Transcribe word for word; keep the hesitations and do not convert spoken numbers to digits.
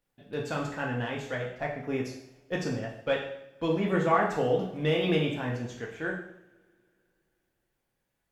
That sounds kind of nice, right? Technically, it's it's a myth, but believers are told many, many times in Scripture